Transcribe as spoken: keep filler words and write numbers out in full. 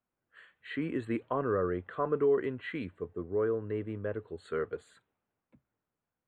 She is the Honorary Commodore-in-Chief of the Royal Navy Medical Service.